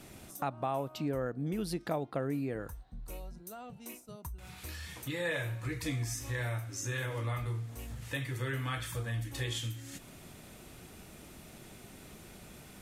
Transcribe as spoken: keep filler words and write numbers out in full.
about your musical career. Yeah, greetings. Yeah, Zé Orlando. Thank you very much for the invitation.